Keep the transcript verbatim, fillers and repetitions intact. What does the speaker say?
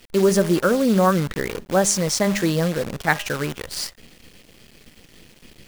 It was of the early Norman period, less than a century younger than Castra Regis.